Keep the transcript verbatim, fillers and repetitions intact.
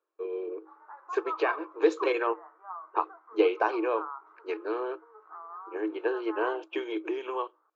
uh, sơ mi trắng, vest đen không? Hoặc giày tay nữa không? Nhìn nó nhìn nó nhìn nó chuyên nghiệp điên luôn không?